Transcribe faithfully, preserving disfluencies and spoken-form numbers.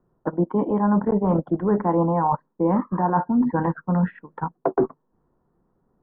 orbite erano presenti due carene ossee dalla funzione sconosciuta.